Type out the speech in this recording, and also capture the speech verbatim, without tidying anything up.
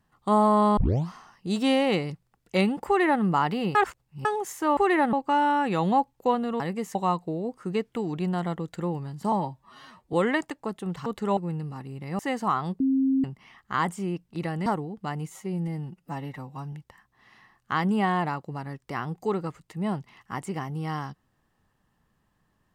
어, 이게 앵콜이라는 말이 프랑스어 앵콜이라는 거가 영어권으로 다르게 써가고 그게 또 우리나라로 들어오면서 원래 뜻과 좀 다르게 들어오고 있는 말이래요. 프랑스에서 앙콜은 아직이라는 사로 많이 쓰이는 말이라고 합니다. 아니야 라고 말할 때 앙꼬르가 붙으면 아직 아니야.